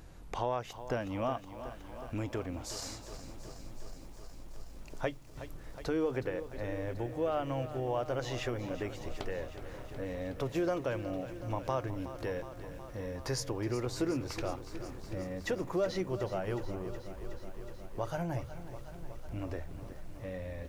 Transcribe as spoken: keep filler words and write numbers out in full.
パワーヒッターには向いております。はい、というわけで、えー、僕はあのこう新しい商品ができてきて、えー、途中段階も、まあ、パールに行って、えー、テストをいろいろするんですが、えー、ちょっと詳しいことがよくわからないので、え